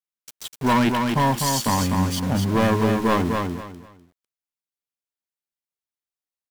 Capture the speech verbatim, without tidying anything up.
Ride past signs on rural road.